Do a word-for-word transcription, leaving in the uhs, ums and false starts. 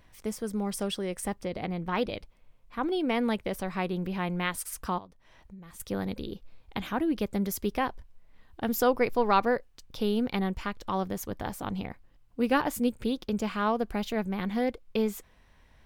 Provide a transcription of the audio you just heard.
if this was more socially accepted and invited? How many men like this are hiding behind masks called masculinity? And how do we get them to speak up? I'm so grateful Robert came and unpacked all of this with us on here. We got a sneak peek into how the pressure of manhood is